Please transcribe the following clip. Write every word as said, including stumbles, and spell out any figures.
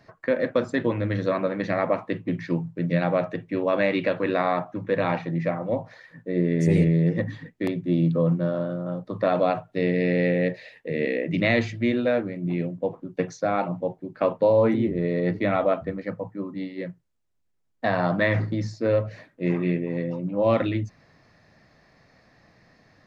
E poi il secondo invece sono andato invece nella parte più giù, quindi nella parte più America, quella più verace, diciamo, Sì. e quindi con eh, tutta la parte eh, di Nashville, quindi un po' più texano, un po' più cowboy, e fino alla parte invece un po' più di eh, Memphis e New Orleans.